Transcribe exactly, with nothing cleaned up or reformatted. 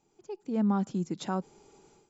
I take the M R T to Chow